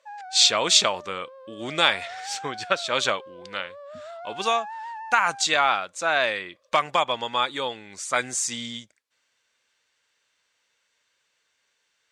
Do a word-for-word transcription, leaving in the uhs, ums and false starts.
小小的无奈。什么叫小小无奈？我不知道大家在帮爸爸妈妈用 三 C